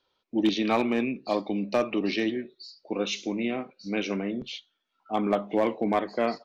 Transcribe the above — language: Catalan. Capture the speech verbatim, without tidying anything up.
Originalment el comtat d'Urgell corresponia, més o menys, amb l'actual comarca